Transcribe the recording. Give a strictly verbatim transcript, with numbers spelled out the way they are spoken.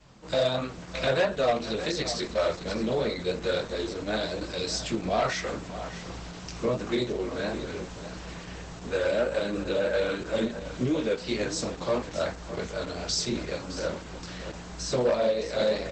Um, I went down to the physics department knowing that uh, there is a man, uh, Stu Marshall, one of the great old men there, and uh, I knew that he had some contact with N R C, and uh, so I, I